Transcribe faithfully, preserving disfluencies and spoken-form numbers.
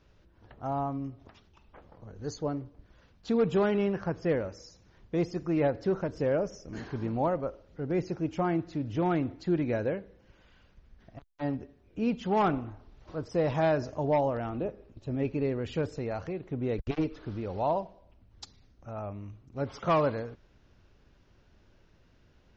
um, or this one, two adjoining chatzeros. Basically, you have two chatzeros. I mean, it could be more, but we're basically trying to join two together. And each one, let's say, has a wall around it to make it a reshus hayachid. It could be a gate, it could be a wall. Um, let's call it a